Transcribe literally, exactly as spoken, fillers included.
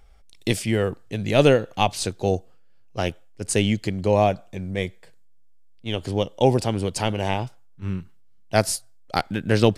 if you're in the other obstacle, like let's say you can go out and make, you know, because what overtime is what time and a half. Mm. That's I, there's no